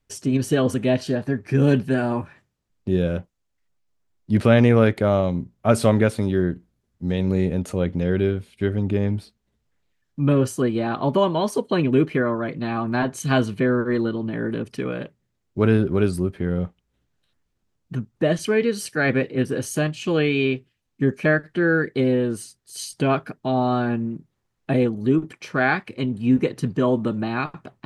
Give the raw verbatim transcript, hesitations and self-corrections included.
Steam sales will get you. They're good though. Yeah. You play any like um uh, so I'm guessing you're mainly into like narrative driven games. Mostly, yeah. Although I'm also playing Loop Hero right now, and that has very little narrative to it. What is what is Loop Hero? The best way to describe it is essentially your character is stuck on a loop track, and you get to build the map